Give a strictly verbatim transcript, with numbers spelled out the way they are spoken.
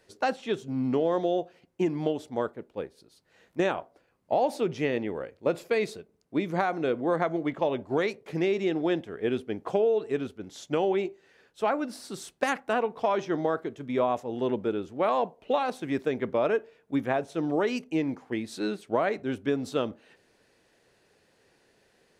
That's just normal in most marketplaces. Now, also January, let's face it, we've having a, we're having what we call a great Canadian winter. It has been cold, it has been snowy, so I would suspect that'll cause your market to be off a little bit as well. Plus, if you think about it, we've had some rate increases, right? There's been some